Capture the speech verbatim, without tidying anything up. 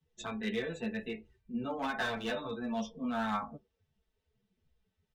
anteriores, es decir, no ha cambiado, no tenemos una